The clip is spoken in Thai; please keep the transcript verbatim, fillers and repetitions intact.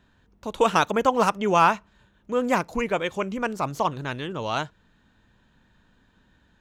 โทรหาก็ไม่ต้องรับดิวะเมืองอยากคุยกับไอ้คนที่มันสัมสอนขนาดนั้นเหรอวะ